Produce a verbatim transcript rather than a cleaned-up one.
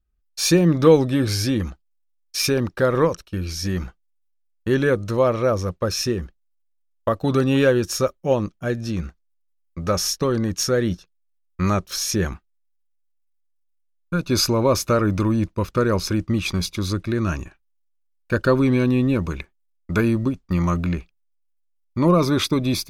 Семь долгих зим, семь коротких зим, и лет два раза по семь, покуда не явится он один, достойный царить над всем. Эти слова старый друид повторял с ритмичностью заклинания. Каковыми они не были, да и быть не могли. Ну, разве что действительно